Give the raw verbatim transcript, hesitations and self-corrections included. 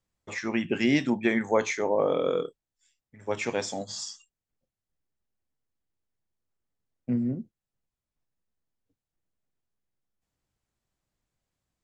voiture hybride ou bien une voiture, euh, une voiture essence. Mhm.